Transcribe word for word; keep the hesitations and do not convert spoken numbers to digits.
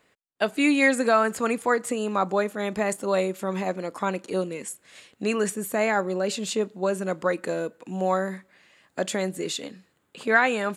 A few years ago in twenty fourteen, my boyfriend passed away from having a chronic illness. Needless to say, our relationship wasn't a breakup, more a transition. Here I am,